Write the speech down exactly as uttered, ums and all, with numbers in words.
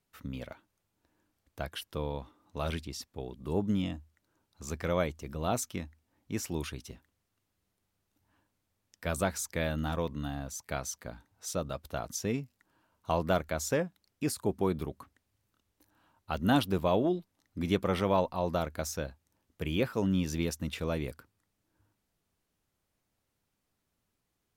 мира. Так что ложитесь поудобнее, закрывайте глазки и слушайте. Казахская народная сказка с адаптацией «Алдар Касе и скупой друг». Однажды в аул, где проживал Алдар Касе, приехал неизвестный человек.